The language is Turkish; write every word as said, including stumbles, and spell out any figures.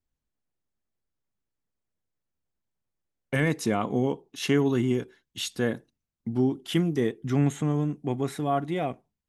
Evet ya, o şey olayı işte, bu kimdi? Jon Snow'un babası vardı ya,